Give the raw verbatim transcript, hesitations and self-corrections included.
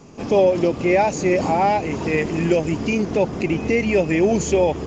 Esto lo que hace a este, los distintos criterios de uso